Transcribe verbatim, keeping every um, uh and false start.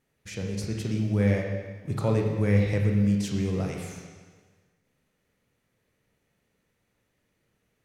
It's literally where, we call it where heaven meets real life.